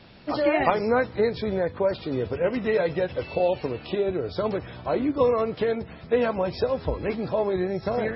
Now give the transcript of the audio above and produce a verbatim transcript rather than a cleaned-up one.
I'm not answering that question yet, but every day I get a call from a kid or somebody. Are you going on, Ken? They have my cell phone. They can call me at any time.